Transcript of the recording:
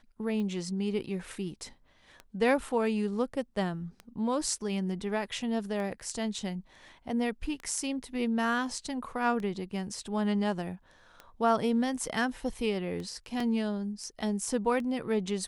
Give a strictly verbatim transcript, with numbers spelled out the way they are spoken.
ranges meet at your feet. Therefore you look at them, mostly in the direction of their extension, and their peaks seem to be massed and crowded against one another, while immense amphitheaters, canyons, and subordinate ridges